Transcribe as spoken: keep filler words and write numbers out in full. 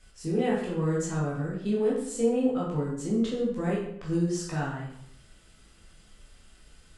Soon afterwards, however, he went singing upwards into the bright blue sky.